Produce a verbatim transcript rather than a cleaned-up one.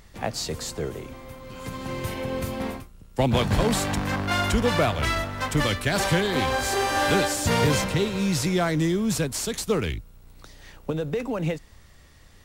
at six thirty. From the coast to the valley to the Cascades, this is K E Z I News at six thirty. When the big one hits